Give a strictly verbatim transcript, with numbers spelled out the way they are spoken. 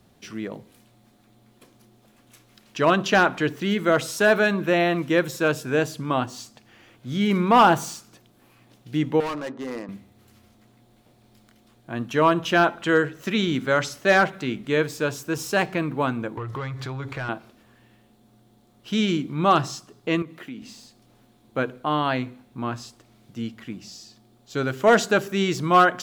is real. John chapter three verse seven then gives us this must. Ye must be born again. And John chapter three verse thirty gives us the second one that we're going to look at. He must increase, but I must decrease. So the first of these marks